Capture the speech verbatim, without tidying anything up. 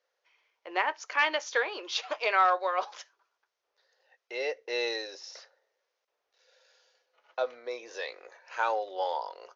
And that's kind of strange in our world. It is amazing how long